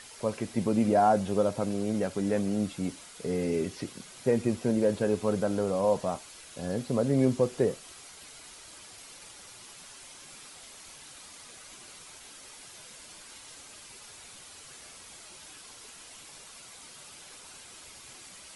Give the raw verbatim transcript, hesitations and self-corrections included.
qualche tipo di viaggio con la famiglia, con gli amici, e se, se hai intenzione di viaggiare fuori dall'Europa, eh, insomma dimmi un po' te.